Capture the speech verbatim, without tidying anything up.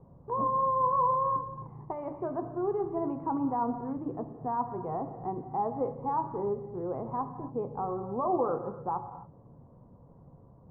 Okay, so the food is going to be coming down through the esophagus, and as it passes through, it has to hit our lower esophagus.